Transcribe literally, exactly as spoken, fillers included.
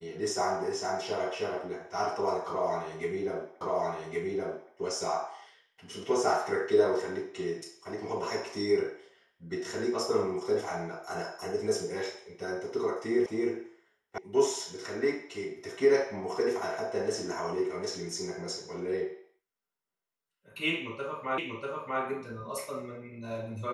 لسه عندي لسه عندي شغف شغف لها. أنت عارف طبعًا القراءة يعني جميلة، والقراءة يعني جميلة وبتوسّع بت بتوسّع فكرك كده وتخلّيك تخلّيك محاط بحاجات كتير، بتخلّيك أصلًا مختلف عن عن عن بقية الناس من الآخر. أنت أنت بتقرا كتير، كتير بُص بتخلّيك تفكيرك مختلف عن حتى الناس اللي حواليك أو الناس اللي من سنّك مثلًا والّا إيه؟ أكيد متّفق معاك متّفق معاك جدًا. أنا أصلًا من من